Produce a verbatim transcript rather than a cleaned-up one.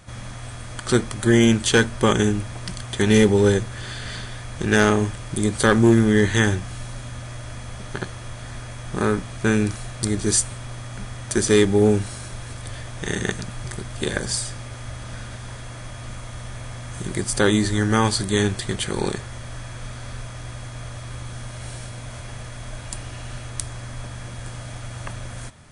click the green check button to enable it, and now you can start moving with your hand. Uh, then you can just disable and click yes. You can start using your mouse again to control it.